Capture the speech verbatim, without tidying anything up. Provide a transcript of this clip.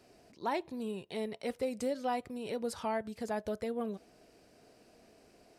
like me. And if they did like me, it was hard because I thought they were